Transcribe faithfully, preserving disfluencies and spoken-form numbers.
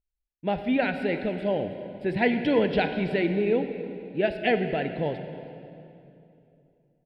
My fiance comes home, says, "How you doing, Jacques Neal?" Yes, everybody calls me.